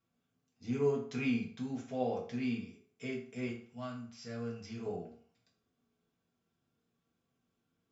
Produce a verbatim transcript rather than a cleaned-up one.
zero three two four three eight eight one seven zero